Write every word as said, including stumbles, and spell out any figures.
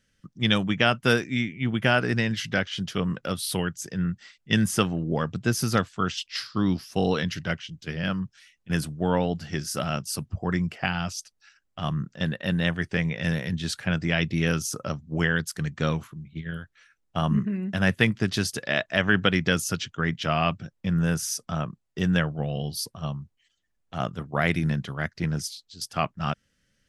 you know, we got the you, we got an introduction to him of sorts in in Civil War, but this is our first true full introduction to him and his world, his uh, supporting cast, um, and and everything, and, and just kind of the ideas of where it's going to go from here. Um, mm-hmm. And I think that just everybody does such a great job in this, um, in their roles. Um, uh, the writing and directing is just top notch.